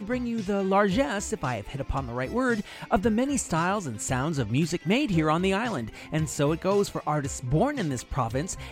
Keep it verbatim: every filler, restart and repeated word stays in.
bring you the largesse, if I have hit upon the right word, of the many styles and sounds of music made here on the island, and so it goes for artists born in this province